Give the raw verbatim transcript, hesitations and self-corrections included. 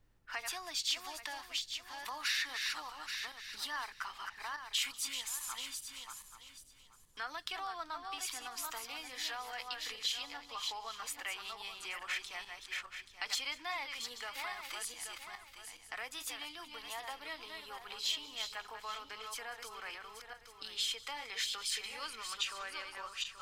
Хотелось чего-то волшебного, яркого, чудесного. На лакированном письменном столе лежала и причина плохого настроения девушки. Очередная книга фэнтези. Родители Любы не одобряли ее увлечение такого рода литературой и считали, что серьезному человеку